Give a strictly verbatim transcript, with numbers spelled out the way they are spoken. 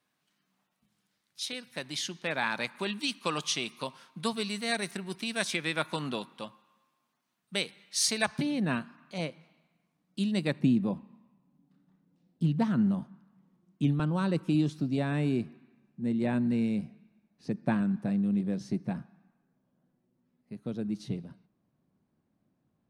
cerca di superare quel vicolo cieco dove l'idea retributiva ci aveva condotto. Beh, se la pena è il negativo, il danno, il manuale che io studiai negli anni settanta in università, che cosa diceva?